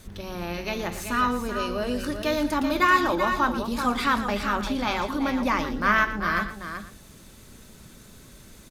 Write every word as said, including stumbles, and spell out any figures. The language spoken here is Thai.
แกแกอย่าเศร้าไปเลยเว้ยคือแกยังจำไม่ได้หรอว่าความผิดที่เขาทำไปคราวที่แล้วคือมันใหญ่มากนะ